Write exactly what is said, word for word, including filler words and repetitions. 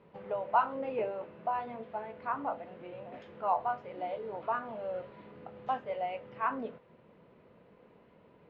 Lỗ băng bây giờ ba nhân ba khám ở bệnh viện có bác sĩ lấy lỗ băng, bác sĩ lấy khám nhịp